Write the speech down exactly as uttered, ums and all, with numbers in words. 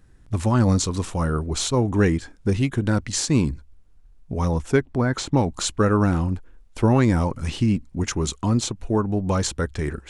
The violence of the fire was so great that he could not be seen, while a thick black smoke spread around, throwing out a heat which was unsupportable by spectators.